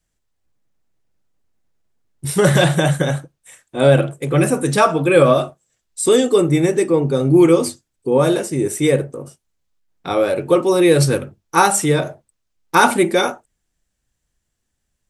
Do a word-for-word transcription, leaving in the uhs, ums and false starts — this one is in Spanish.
A ver, eh, con esa te chapo, creo, ¿ah? Soy un continente con canguros, koalas y desiertos. A ver, ¿cuál podría ser? ¿Asia, África